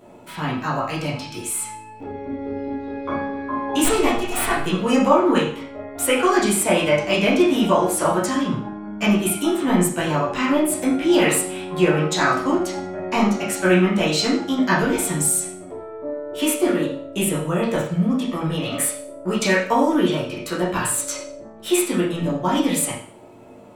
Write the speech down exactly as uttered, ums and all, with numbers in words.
find our identities. Is identity something we are born with? Psychologists say that identity evolves over time, and it is influenced by our parents and peers during childhood and experimentation in adolescence. History is a word of multiple meanings, which are all related to the past. History in the wider sense